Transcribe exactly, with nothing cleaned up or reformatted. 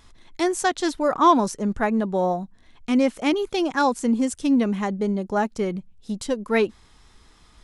and such as were almost impregnable. And if anything else in his kingdom had been neglected, he took great